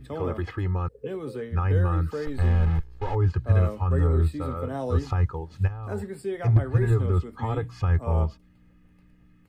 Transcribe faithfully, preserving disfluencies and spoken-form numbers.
couple every three months, it was a nine very months, crazy, and we're always dependent uh, upon those, uh, those cycles. Now, as you can see, I got my race notes with product me. cycles. Uh,